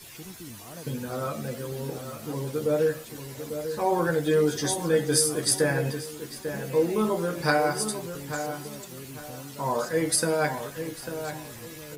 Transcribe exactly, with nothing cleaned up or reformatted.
Clean that up, make it a little, a little bit better. So all we're going to do is just make this extend a little bit past our egg sac.